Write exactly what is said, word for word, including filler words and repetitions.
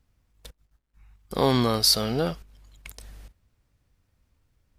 Ondan sonra